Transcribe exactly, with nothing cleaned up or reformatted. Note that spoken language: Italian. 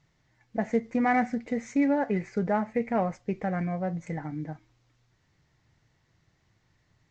La settimana successiva il Sudafrica ospita la Nuova Zelanda.